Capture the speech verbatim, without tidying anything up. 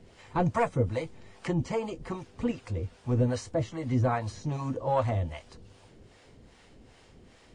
and preferably contain it completely within a specially designed snood or hairnet.